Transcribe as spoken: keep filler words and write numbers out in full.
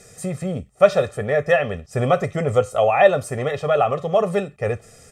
سي في فشلت في ان هي تعمل سينماتيك يونيفرس او عالم سينمائي شبه اللي عملته مارفل، كانت